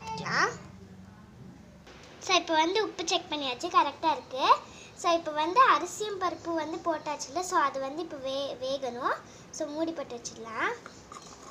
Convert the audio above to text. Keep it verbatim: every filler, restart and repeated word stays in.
So இப்போ வந்து உப்பு செக் பண்ணியாச்சு, கரெக்டாக இருக்குது. ஸோ இப்போ வந்து அரிசியும் பருப்பு வந்து போட்டாச்சுல்ல, ஸோ அது வந்து இப்போ வே வேகணும். ஸோ மூடி போட்டு வச்சிடலாம்.